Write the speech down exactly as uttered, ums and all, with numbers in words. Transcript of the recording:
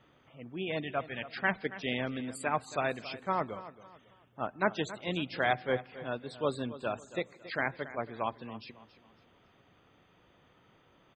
and we ended up in a traffic jam in the south side of Chicago. Uh, not just any traffic. Uh, this wasn't uh, thick traffic like is often in Chicago.